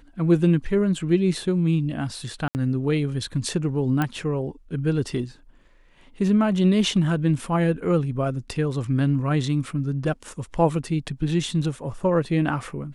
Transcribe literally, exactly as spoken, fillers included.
and with an appearance really so mean as to stand in the way of his considerable natural abilities. His imagination had been fired early by the tales of men rising from the depth of poverty to positions of authority and affluence.